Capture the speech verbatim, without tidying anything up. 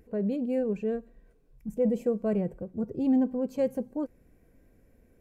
побеги уже следующего порядка. Вот именно получается по